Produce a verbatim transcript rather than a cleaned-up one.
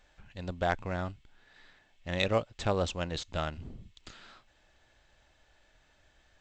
in the background, and it'll tell us when it's done.